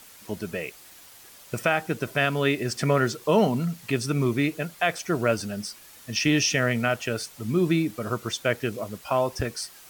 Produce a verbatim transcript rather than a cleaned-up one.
debate. The fact that the family is Timoner's own gives the movie an extra resonance, and she is sharing not just the movie, but her perspective on the politics